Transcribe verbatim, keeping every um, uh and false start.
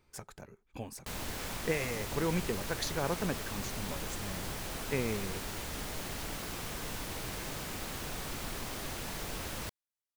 作たる本作、えー、これを見て私が改めて感じたのはですね、えー